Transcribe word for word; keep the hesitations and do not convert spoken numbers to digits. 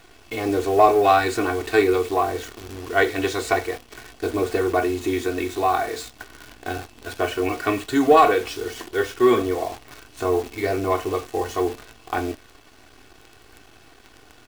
And there's a lot of lies, and I will tell you those lies right in just a second, because most everybody's using these lies. Uh, especially when it comes to wattage, they're, they're screwing you all. So you got to know what to look for. So I'm